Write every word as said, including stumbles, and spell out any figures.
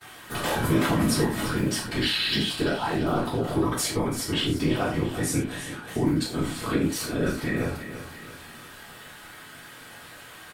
Willkommen zur Print-Geschichte, einer Co-Produktion zwischen D-Radio Hessen und Print, äh, der